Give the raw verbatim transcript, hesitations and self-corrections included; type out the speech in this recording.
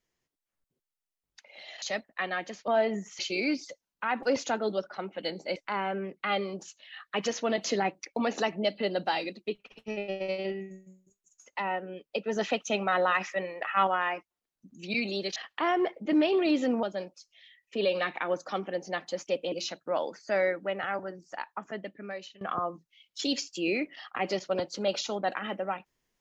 And I just was shoes. I've always struggled with confidence, um, and I just wanted to like almost like nip it in the bud because um, it was affecting my life and how I view leadership. Um, the main reason wasn't feeling like I was confident enough to step in leadership role. So when I was offered the promotion of chief stew, I just wanted to make sure that I had the right